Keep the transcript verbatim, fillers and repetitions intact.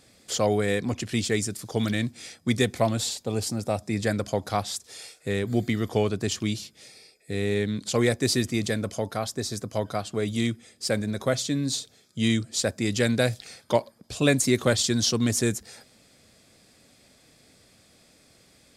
So uh, much appreciated for coming in. We did promise the listeners that the Agenda podcast uh, would be recorded this week. Um, so yeah, this is the Agenda podcast. This is the podcast where you send in the questions, you set the agenda. Got plenty of questions submitted.